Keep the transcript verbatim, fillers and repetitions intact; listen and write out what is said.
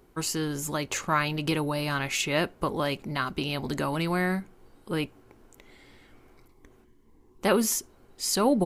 versus like trying to get away on a ship but like not being able to go anywhere. Like, that was so